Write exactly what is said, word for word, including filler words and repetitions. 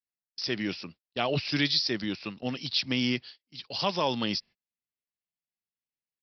seviyorsun. Yani o süreci seviyorsun. Onu içmeyi, o haz almayı